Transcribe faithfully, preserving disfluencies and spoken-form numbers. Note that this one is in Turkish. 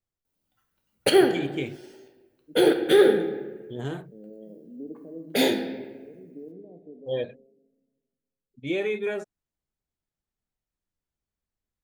iki iki. Hı hı. Evet. Diğeri biraz